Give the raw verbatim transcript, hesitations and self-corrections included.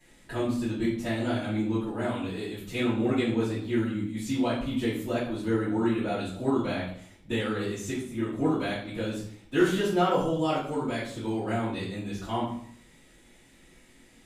comes to the Big Ten, I, I mean, look around. If Tanner Morgan wasn't here, you, you see why P J Fleck was very worried about his quarterback there, his sixth-year quarterback, because there's just not a whole lot of quarterbacks to go around in, in this comp.